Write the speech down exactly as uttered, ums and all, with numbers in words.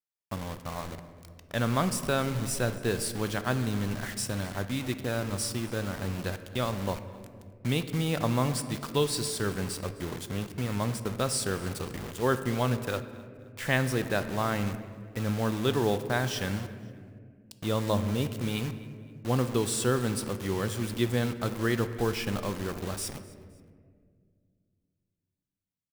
And amongst them he said this, وَجَعَلْنِي مِنْ أَحْسَنَ عَبِيدِكَ نَصِيبًا عِنْدَكَ. Ya Allah, make me amongst the closest servants of yours. Make me amongst the best servants of yours. Or if we wanted to translate that line in a more literal fashion, Ya Allah, make me one of those servants of yours who's given a greater portion of your blessing.